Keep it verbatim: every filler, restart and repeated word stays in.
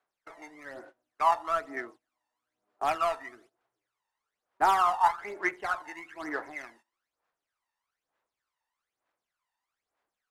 in here. God love you. I love you. Now, I can't reach out and get each one of your hands.